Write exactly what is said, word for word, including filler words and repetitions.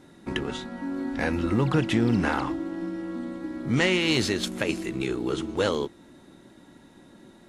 to us. And look at you now. Maze's faith in you was well...